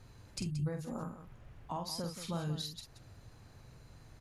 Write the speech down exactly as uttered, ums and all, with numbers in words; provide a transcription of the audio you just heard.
The river also flows